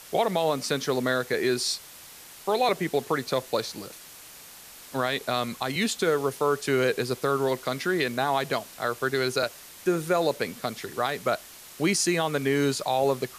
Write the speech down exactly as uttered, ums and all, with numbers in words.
Guatemala and Central America is, for a lot of people, a pretty tough place to live, right? Um, I used to refer to it as a third world country, and now I don't. I refer to it as a developing country, right? But we see on the news all of the